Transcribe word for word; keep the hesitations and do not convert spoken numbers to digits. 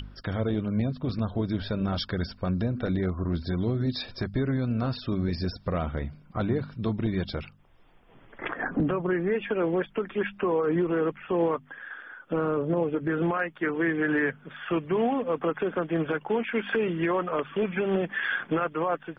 З району Менску знаходзіўся наш корэспандэнт Олег Груздзіловіч. Цяпер ён на сувязі з Прагай. Олег, добрый вечер. Добрый вечер. Вот только что Юрия Рябцова знову без майки вывели в суду. Процесс над ним закончился, и он осудженный на двадцать